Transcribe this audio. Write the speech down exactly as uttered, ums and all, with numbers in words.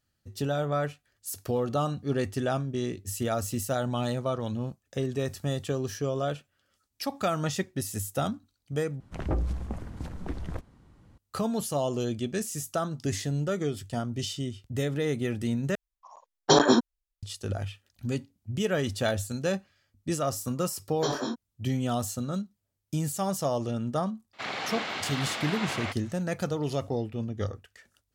var. Spordan üretilen bir siyasi sermaye var. Onu elde etmeye çalışıyorlar. Çok karmaşık bir sistem ve kamu sağlığı gibi sistem dışında gözüken bir şey devreye girdiğinde içtiler. Ve bir ay içerisinde biz aslında spor dünyasının insan sağlığından çok çelişkili bir şekilde ne kadar uzak olduğunu gördük.